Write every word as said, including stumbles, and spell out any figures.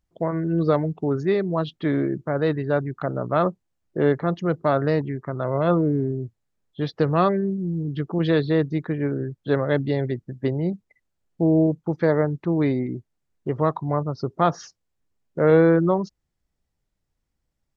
quand nous avons causé, moi, je te parlais déjà du carnaval. Euh, quand tu me parlais du carnaval, euh, justement, du coup, j'ai j'ai dit que je, j'aimerais bien ve- venir pour, pour faire un tour et, et voir comment ça se passe. Euh, non,